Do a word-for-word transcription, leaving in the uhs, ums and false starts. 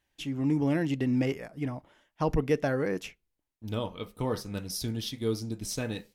renewable energy didn't make, you know, help her get that rich. No, of course. And then as soon as she goes into the Senate,